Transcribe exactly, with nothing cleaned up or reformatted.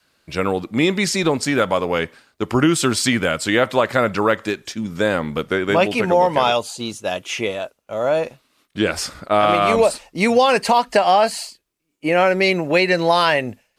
In general, me and B C don't see that, by the way. The producers see that, so you have to like kind of direct it to them. But they, they Mikey Mormiles sees that shit. All right. Yes. Um, I mean, you you want to talk to us? You know what I mean? Wait in line